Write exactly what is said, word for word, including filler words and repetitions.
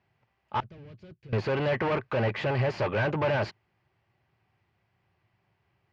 आता वचत थंयसर नेटवर्क कनेक्शन हें सगळ्यांत बरें आसा.